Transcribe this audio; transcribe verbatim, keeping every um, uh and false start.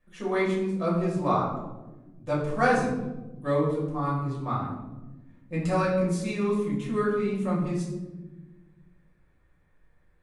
fluctuations of his lot, the present grows upon his mind, until it conceals futurity from his